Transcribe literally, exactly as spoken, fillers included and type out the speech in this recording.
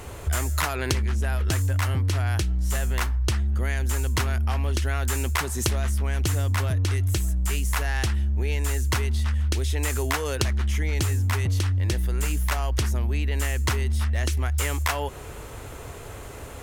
I'm calling niggas out like the umpire. Seven grams in the blunt, almost drowned in the pussy, so I swam to her butt. It's east side, we in this bitch. Wish a nigga would, like a tree in this bitch. And if a leaf fall, put some weed in that bitch. That's my M O